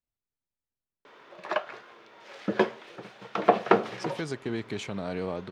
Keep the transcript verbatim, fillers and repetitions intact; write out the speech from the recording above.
Você fez aquele questionário lá do